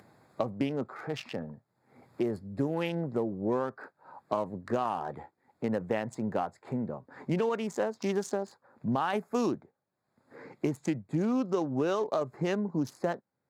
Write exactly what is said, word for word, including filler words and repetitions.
of being a Christian is doing the work of God in advancing God's kingdom. You know what he says? Jesus says, my food is to do the will of him who sent